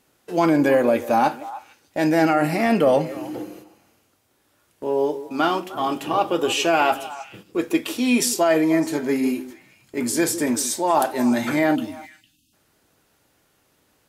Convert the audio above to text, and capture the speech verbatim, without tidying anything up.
one in there like that, and then our handle will mount on top of the shaft with the key sliding into the existing slot in the handle.